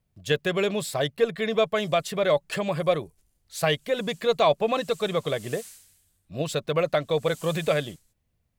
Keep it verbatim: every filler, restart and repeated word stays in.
ଯେତେବେଳେ ମୁଁ ସାଇକେଲ କିଣିବା ପାଇଁ ବାଛିବାରେ ଅକ୍ଷମ ହେବାରୁ ସାଇକେଲ ବିକ୍ରେତା ଅପମାନିତ କରିବାକୁ ଲାଗିଲେ, ମୁଁ ସେତେବେଳେ ତାଙ୍କ ଉପରେ କ୍ରୋଧିତ ହେଲି।